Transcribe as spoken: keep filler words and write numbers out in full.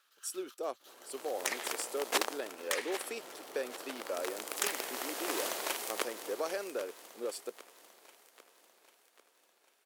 sluta, så var han inte så stöddig längre. Och då fick Bengt Wiberg en tydlig idé. Han tänkte, vad händer om jag sätter